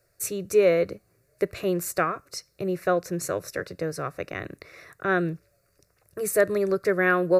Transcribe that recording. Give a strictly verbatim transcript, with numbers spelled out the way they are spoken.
he did, the pain stopped, and he felt himself start to doze off again. Um, he suddenly looked around, woke